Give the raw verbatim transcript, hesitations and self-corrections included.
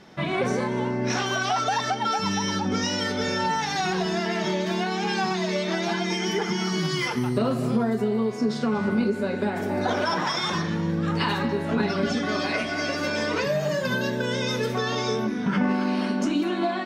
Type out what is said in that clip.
Those words are a little too strong for me to say back. I'm just playing with you, boy.